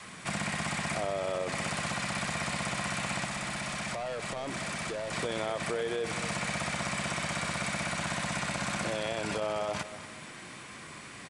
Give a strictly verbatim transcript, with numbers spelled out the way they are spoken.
Uh, fire pump, gasoline operated, and uh,